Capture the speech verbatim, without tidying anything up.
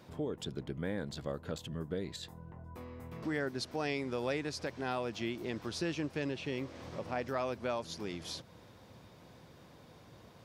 port to the demands of our customer base. We are displaying the latest technology in precision finishing of hydraulic valve sleeves.